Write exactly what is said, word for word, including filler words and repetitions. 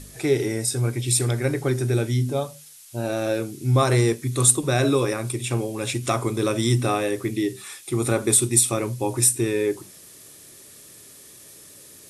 che eh, sembra che ci sia una grande qualità della vita, eh, un mare piuttosto bello e anche, diciamo, una città con della vita e quindi che potrebbe soddisfare un po' queste,